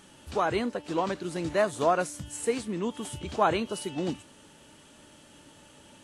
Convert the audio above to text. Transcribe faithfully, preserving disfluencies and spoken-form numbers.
quarenta quilômetros em dez horas, seis minutos e quarenta segundos.